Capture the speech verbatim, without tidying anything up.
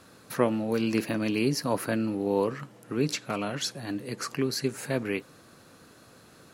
from wealthy families often wore rich colors and exclusive fabric.